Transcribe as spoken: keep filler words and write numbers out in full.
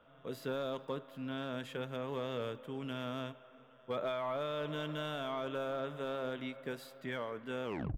وساقتنا شهواتنا وأعاننا على ذلك استعدادا.